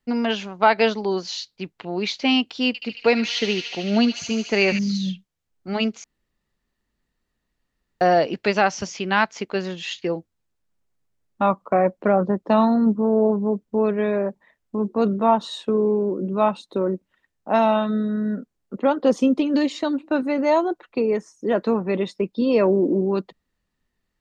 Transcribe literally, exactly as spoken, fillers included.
numas vagas luzes. Tipo, isto tem aqui, tipo, é mexerico, muitos interesses, Hum. muitos, ah, e depois há assassinatos e coisas do estilo. Ok, pronto, então vou, vou pôr, eh, vou pôr debaixo, debaixo do olho. Ahm, Pronto, assim tenho dois filmes para ver dela, porque esse, já estou a ver este aqui, é o, o outro.